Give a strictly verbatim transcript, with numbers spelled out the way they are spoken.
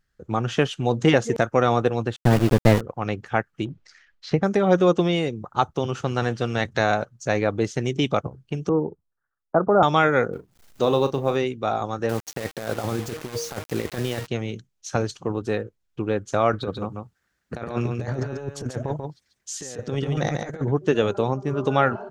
মানুষের মধ্যেই আছি, তারপরে আমাদের মধ্যে সামাজিকতার অনেক ঘাটতি। সেখান থেকে হয়তো তুমি আত্ম অনুসন্ধানের জন্য একটা জায়গা বেছে নিতেই পারো, কিন্তু তারপরে আমার দলগতভাবেই বা আমাদের হচ্ছে একটা আমাদের যে ক্লোজ সার্কেল, এটা নিয়ে আর কি আমি সাজেস্ট করবো যে ট্যুরে যাওয়ার জন্য। কারণ দেখা যাচ্ছে, দেখো, সে- তুমি যখন একা একা ঘুরতে যাবে তখন কিন্তু তোমার